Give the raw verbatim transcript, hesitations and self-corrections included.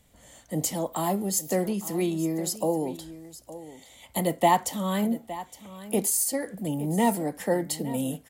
until I was thirty-three years old. And at that time, it certainly never occurred to me